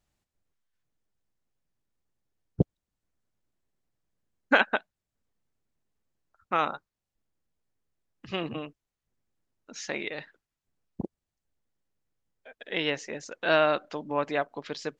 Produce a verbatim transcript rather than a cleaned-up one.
हाँ। हम्म हम्म। सही है। Yes yes. तो बहुत ही आपको फिर से